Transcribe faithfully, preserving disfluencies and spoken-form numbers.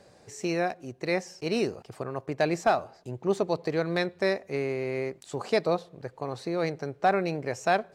SIDA y tres heridos que fueron hospitalizados. Incluso posteriormente eh, sujetos desconocidos intentaron ingresar